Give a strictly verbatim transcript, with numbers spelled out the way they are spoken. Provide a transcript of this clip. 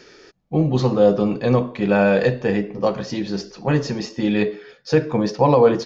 Umbusaldajad on Enokile ette heitnud agressiivset valitsemisstiili, sekkumist vallavalitsusse